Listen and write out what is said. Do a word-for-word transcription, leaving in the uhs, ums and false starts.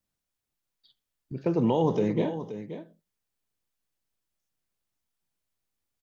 मेरे ख्याल तो नौ होते हैं क्या?